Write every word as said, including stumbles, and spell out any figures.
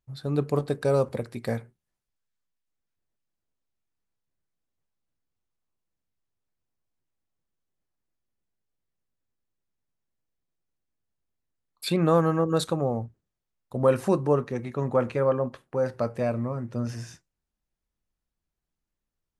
O sea, un deporte caro de practicar. Sí, no, no, no, no es como, como el fútbol, que aquí con cualquier balón pues, puedes patear, ¿no? Entonces,